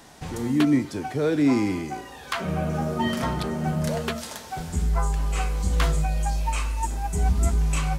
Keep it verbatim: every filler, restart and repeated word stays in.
Yo, you need to cut it.